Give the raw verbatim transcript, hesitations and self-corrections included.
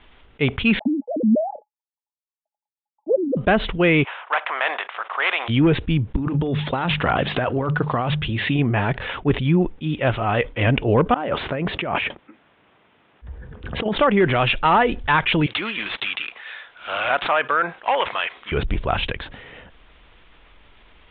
A P C the best way recommended for creating U S B bootable flash drives that work across P C, Mac with U E F I and or BIOS. Thanks, Josh. So we'll start here, Josh. I actually do use D D. Uh, that's how I burn all of my U S B flash sticks.